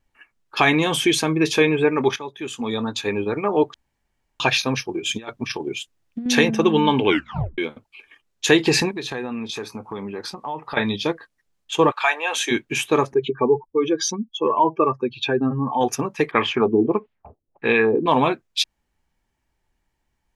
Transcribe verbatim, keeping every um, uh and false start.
Kaynayan suyu sen bir de çayın üzerine boşaltıyorsun, o yanan çayın üzerine. O haşlamış oluyorsun, yakmış oluyorsun. Çayın tadı bundan Hmm. dolayı oluyor. Çayı kesinlikle çaydanlığın içerisine koymayacaksın. Alt kaynayacak. Sonra kaynayan suyu üst taraftaki kaba koyacaksın. Sonra alt taraftaki çaydanlığın altını tekrar suyla doldurup e, normal